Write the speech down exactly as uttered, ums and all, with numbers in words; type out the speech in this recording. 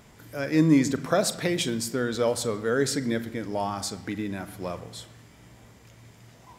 Uh, in these depressed patients, there is also a very significant loss of B D N F levels.